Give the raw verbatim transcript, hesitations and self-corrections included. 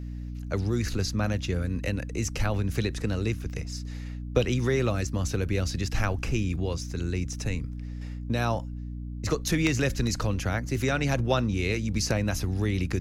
a ruthless manager, and, and is Calvin Phillips going to live with this? But he realised, Marcelo Bielsa, just how key he was to the Leeds team. Now, he's got two years left in his contract. If he only had one year, you'd be saying that's a really good